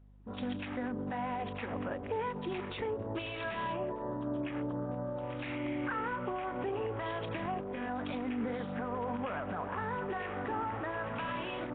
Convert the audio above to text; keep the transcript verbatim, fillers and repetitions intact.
Just a bad girl, but if you treat me right, I will be the best girl in this whole world. No, I'm not gonna fight.